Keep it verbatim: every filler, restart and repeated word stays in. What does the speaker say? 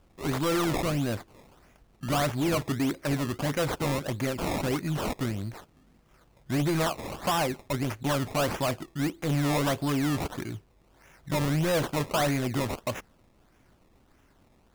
is literally saying this. Guys, we have to be able to take our stand against Satan's schemes. We do not fight against blood and flesh like anymore like we're used to. But in this, we're fighting against a